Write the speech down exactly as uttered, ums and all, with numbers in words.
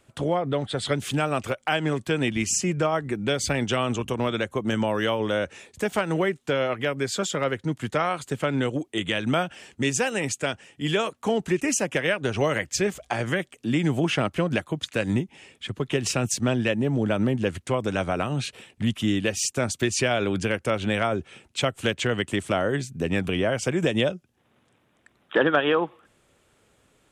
trois, donc ce sera une finale entre Hamilton et les Sea Dogs de Saint John's au tournoi de la Coupe Memorial. Euh, Stéphane Waite, euh, regardez ça, sera avec nous plus tard. Stéphane Leroux également. Mais à l'instant, il a complété sa carrière de joueur actif avec les nouveaux champions de la Coupe Stanley. Je sais pas quel sentiment l'anime au lendemain de la victoire de l'Avalanche. Lui qui est l'assistant spécial au directeur général Chuck Fletcher avec les Flyers, Daniel Brière. Salut Daniel. Salut Mario.